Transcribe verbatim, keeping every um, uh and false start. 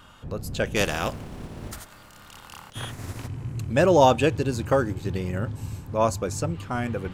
Let's check it out. Metal object that is a cargo container. Lost by some kind of a